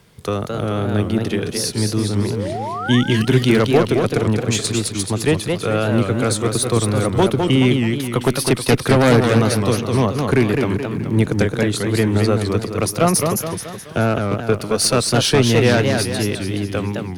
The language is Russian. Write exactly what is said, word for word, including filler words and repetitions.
на Гидре с медузами. И их другие работы, которые мне посчастливилось посмотреть, они как раз в эту сторону работают и в какой-то степени открывают для нас тоже, ну, открыли там некоторое количество времени назад вот это пространство, вот этого соотношения реальности и там